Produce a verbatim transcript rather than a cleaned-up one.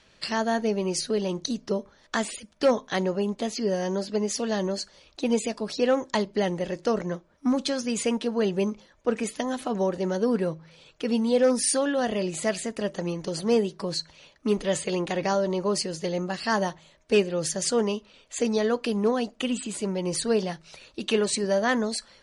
Embajada de Venezuela en Quito aceptó a noventa ciudadanos venezolanos quienes se acogieron al plan de retorno. Muchos dicen que vuelven porque están a favor de Maduro, que vinieron solo a realizarse tratamientos médicos, mientras el encargado de negocios de la embajada, Pedro Sassone, señaló que no hay crisis en Venezuela y que los ciudadanos